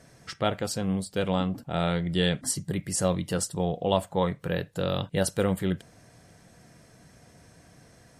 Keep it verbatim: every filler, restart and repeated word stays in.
Sparkassen Münsterland, kde si pripísal víťazstvo Olaf Koy pred Jasperom Philipsenom.